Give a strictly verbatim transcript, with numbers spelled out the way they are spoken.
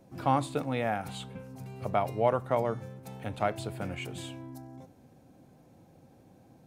Constantly ask about watercolor and types of finishes.